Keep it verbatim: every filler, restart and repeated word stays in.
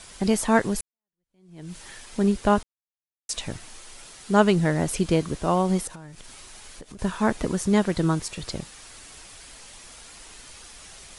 and his heart was sad within him when he thought he lost her, loving her as he did with all his heart, but with a heart that was never demonstrative.